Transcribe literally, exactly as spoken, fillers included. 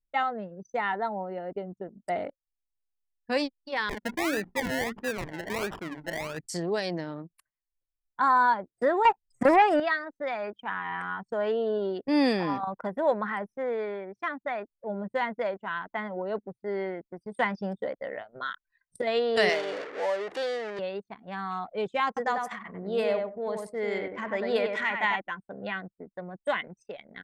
教你一下，让我有一点准备。可以啊，可是你这边是哪个类型的职位呢？啊、呃，职位职位一样是 H R 啊，所以嗯、呃，可是我们还是像是我们虽然是 H R， 但是我又不是只是算薪水的人嘛，所以我一定也想要也需要知道产业或是它的业态大概长什么样子，怎么赚钱啊。